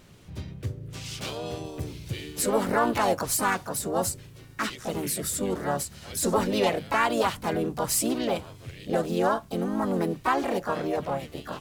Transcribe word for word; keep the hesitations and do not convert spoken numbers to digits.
Su voz ronca de cosaco, su voz áspera en susurros, su voz libertaria hasta lo imposible, lo guió en un monumental recorrido poético.